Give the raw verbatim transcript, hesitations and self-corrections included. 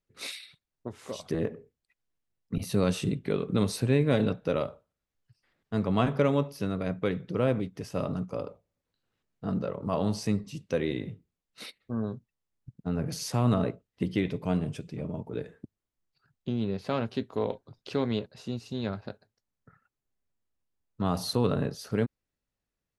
そっか。して、忙しいけど、でもそれ以外だったら、なんか前から思ってたのが、やっぱりドライブ行ってさ、なんか、なんだろう、まあ温泉地行ったり、うん。なんだっけ、サウナできるとかあんじゃん、ちょっと山奥で。いいね。サウナ結構興味津々やん。さまあそうだね、それ